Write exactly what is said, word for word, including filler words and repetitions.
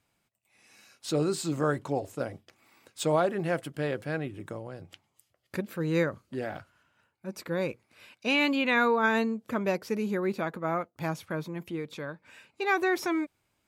So this is a very cool thing. So I didn't have to pay a penny to go in. Good for you. Yeah. That's great. And, you know, on Comeback City here, we talk about past, present, and future. You know, there's some